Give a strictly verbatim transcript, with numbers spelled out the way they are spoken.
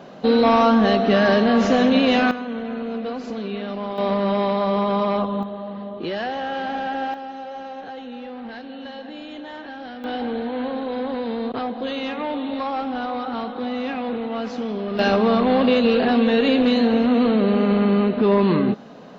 الله كان سميعا بصيرا يا أيها الذين آمنوا أطيعوا الله وأطيعوا الرسول وأولي الأمر منكم